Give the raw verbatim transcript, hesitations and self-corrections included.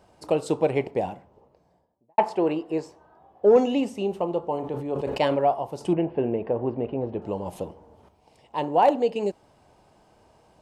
It's called Super Hit Pyar. That story is only seen from the point of view of the camera of a student filmmaker who's making his diploma film. And while making his